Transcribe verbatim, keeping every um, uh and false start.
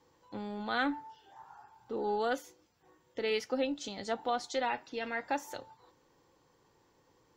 Uma, duas, três correntinhas. Já posso tirar aqui a marcação.